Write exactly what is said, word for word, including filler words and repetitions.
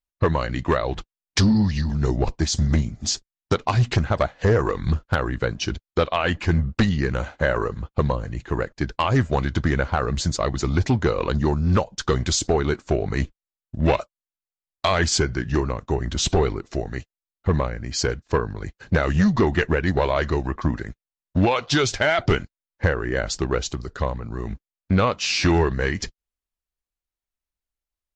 Hermione growled. "Do you know what this means? That I can have a harem," Harry ventured. "That I can be in a harem," Hermione corrected. "I've wanted to be in a harem since I was a little girl, and you're not going to spoil it for me." "What?" "I said that you're not going to spoil it for me," Hermione said firmly. "Now you go get ready while I go recruiting." "What just happened?" Harry asked the rest of the common room. "Not sure, mate."